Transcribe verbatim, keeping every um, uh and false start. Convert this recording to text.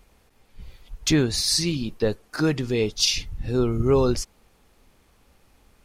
To see the good witch who rules